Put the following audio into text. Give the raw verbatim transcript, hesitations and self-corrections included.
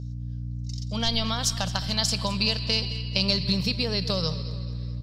Un año más, Cartagena se convierte en el principio de todo.